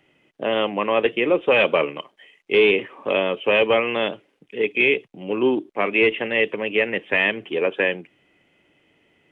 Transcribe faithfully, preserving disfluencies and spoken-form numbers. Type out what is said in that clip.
මොනවද කියලා සොයා බලනවා. ඒ සොයා බලන ඒකේ මුළු පරිශ්‍රණයටම කියන්නේ සෑම් කියලා. සෑම්